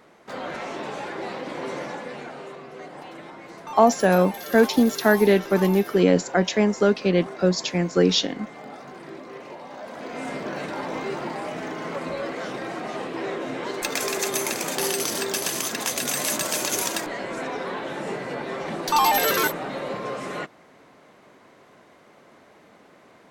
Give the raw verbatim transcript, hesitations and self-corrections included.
Also, proteins targeted for the nucleus are translocated post-translation.